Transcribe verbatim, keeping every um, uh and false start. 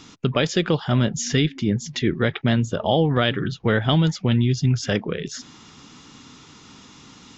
The Bicycle Helmet Safety Institute recommends that all riders wear helmets when using Segways.